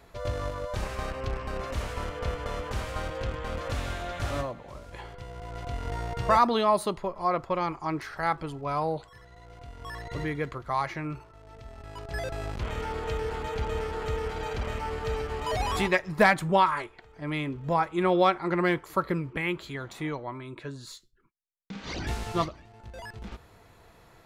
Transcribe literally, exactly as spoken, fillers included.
Oh boy. Probably also put ought to put on Untrap as well. Would be a good precaution. See, that that's why. I mean, but you know what? I'm gonna make freaking bank here too. I mean, cause. Nothing.